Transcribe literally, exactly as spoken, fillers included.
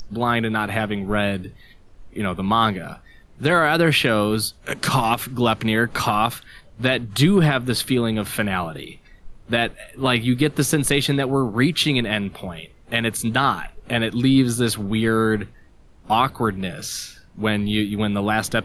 blind and not having read, you know, the manga. There are other shows, cough, Gleipnir, cough, that do have this feeling of finality. That, like, you get the sensation that we're reaching an endpoint, and it's not. And it leaves this weird awkwardness when you when the last episode